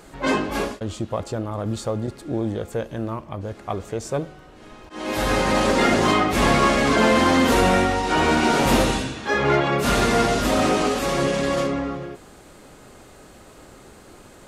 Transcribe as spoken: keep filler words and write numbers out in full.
Je suis parti en Arabie Saoudite où j'ai fait un an avec Al Faisal.